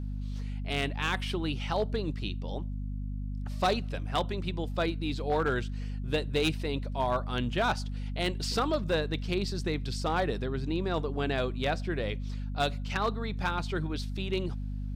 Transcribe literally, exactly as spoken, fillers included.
and actually helping people fight them, helping people fight these orders that they think are unjust. And some of the, the cases they've decided, there was an email that went out yesterday, a Calgary pastor who was feeding